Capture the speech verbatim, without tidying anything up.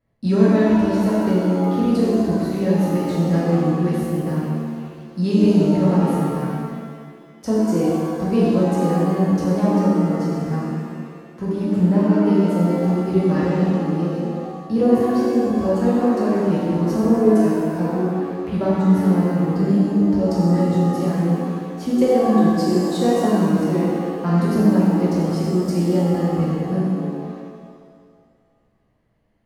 이월 말부터 시작되는 키리족 독수리 연습의 중단을 요구했습니다. 이에 대해 요청하겠습니다. 첫째, 북의 이번 제안은 전향적인 것입니다. 북이 북남관계에서는 동기를 마련하기 위해 일월 삼십일부터 설명절을 계기로 서로를 자극하고 비방 중상하는 모든 행위부터 전면 중지하는 실제적인 조치를 취하자는 것을 남조선 당국에 정식으로 제의한다는 대목은